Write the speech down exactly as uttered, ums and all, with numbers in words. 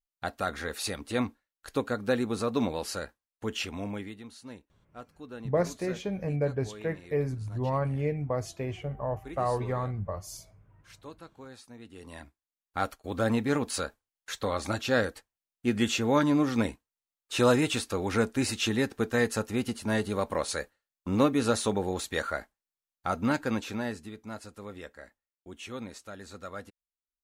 а также всем тем, кто когда-либо задумывался, почему мы видим сны, откуда они берутся. Bus station in the district is Guanyin Bus Station of Taoyuan Bus. Что такое сновидения? Откуда они берутся? Что означают? И для чего они нужны? Человечество уже тысячи лет пытается ответить на эти вопросы, но без особого успеха. Однако, начиная с девятнадцатого века, ученые стали задавать